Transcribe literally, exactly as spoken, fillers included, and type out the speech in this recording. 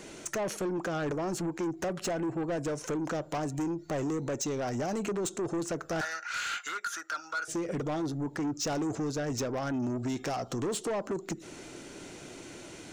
इसका फिल्म का advance booking तब चालू होगा जब फिल्म का पाँच दिन पहले बचेगा, यानी कि दोस्तों हो सकता है एक सितंबर से एडवांस बुकिंग चालू हो जाए जवान मूवी का। तो दोस्तों आप लोग